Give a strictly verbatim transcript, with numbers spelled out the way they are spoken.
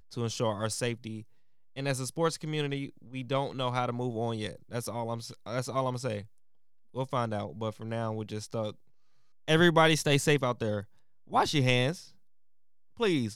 to ensure our safety. And as a sports community, we don't know how to move on yet. That's all I'm. That's all I'm gonna say. We'll find out. But for now, we're just stuck. Everybody, stay safe out there. Wash your hands, please.